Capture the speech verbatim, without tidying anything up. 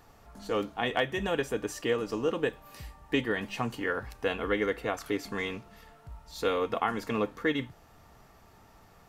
So I, I did notice that the scale is a little bit bigger and chunkier than a regular Chaos Space Marine. So the arm is going to look pretty